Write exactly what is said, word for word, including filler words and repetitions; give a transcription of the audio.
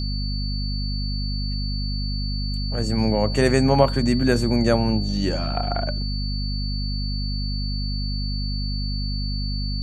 Vas-y, mon grand. Quel événement marque le début de la Seconde Guerre mondiale?